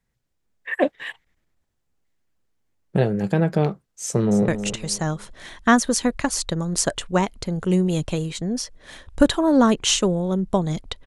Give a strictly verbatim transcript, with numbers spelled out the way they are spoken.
まあでもなかなか、その、searched herself, as was her custom on such wet and gloomy occasions, put on a light shawl and bonnet,